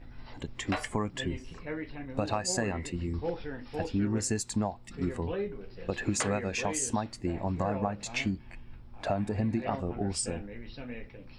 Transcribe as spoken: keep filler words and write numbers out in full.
and a tooth for a tooth. But I say unto you, that ye resist not evil, but whosoever shall smite thee on thy right cheek, turn to him the other also.